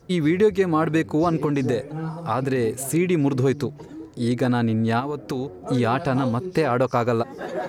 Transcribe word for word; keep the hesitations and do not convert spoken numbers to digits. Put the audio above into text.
ಈ video game ಆಡಬೇಕು ಅನ್ಕೊಂಡಿದ್ದೆ, ಆದ್ರೆ ಸಿಡಿ ಮುರಿದೋಯ್ತು. ಈಗ ನಾನಿನ್ಯಾವತ್ತೂ ಈ ಆಟನ ಮತ್ತೆ ಆಡೋಕ್ಕಾಗಲ್ಲ.